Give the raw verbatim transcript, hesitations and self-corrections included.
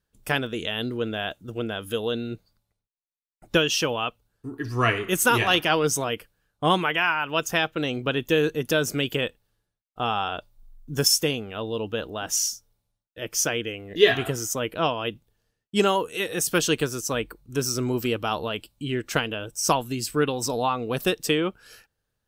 kind of the end when that when that villain does show up. Right. It's not yeah. like I was like, oh my god, what's happening? But it does it does make it uh the sting a little bit less exciting. Yeah. Because it's like, oh, I you know, especially because it's like this is a movie about like you're trying to solve these riddles along with it too.